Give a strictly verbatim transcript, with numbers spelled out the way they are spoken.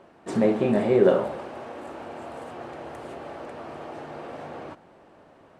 It's making a halo.